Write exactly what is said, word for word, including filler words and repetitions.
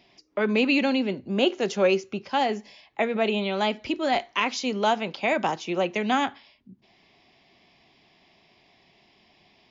Or maybe you don't even make the choice because everybody in your life, people that actually love and care about you, like they're not